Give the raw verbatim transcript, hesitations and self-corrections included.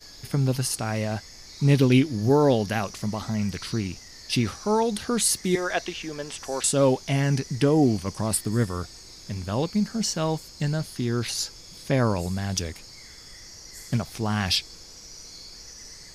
from the Vastaya, Nidalee whirled out from behind the tree. She hurled her spear at the human's torso and dove across the river, enveloping herself in a fierce, feral magic. In a flash,